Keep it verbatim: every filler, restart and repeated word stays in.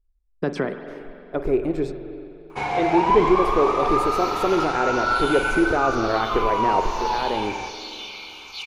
That's right. Okay, interesting. And we've been doing this for, okay, so some, something's not adding up, because you have two thousand that are active right now, but you're adding